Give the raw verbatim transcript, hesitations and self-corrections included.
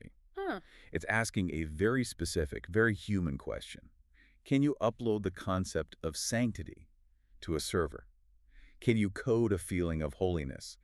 Huh. It's asking a very specific, very human question. Can you upload the concept of sanctity to a server? Can you code a feeling of holiness